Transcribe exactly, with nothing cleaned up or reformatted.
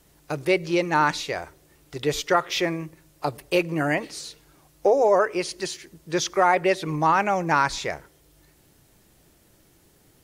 avidyanasha, the destruction of ignorance, or it's des- described as mononasha,